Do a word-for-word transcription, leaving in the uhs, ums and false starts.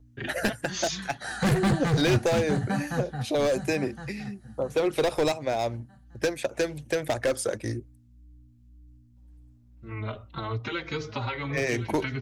ليه طيب؟ شوقتني. بتعمل فراخ ولحمه يا عم، تمشي تنفع كبسه اكيد. لا انا قلت لك يا اسطى حاجه ممكن إيه كو... تحتاج